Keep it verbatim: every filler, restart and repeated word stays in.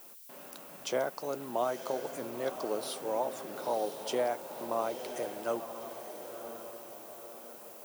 Jacqueline, Michael, and Nicholas were often called Jack, Mike, and Nope.